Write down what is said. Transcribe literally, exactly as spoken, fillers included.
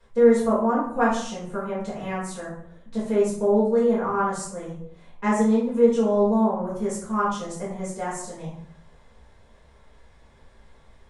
There is but one question for him to answer, to face boldly and honestly, as an individual alone with his conscience and his destiny.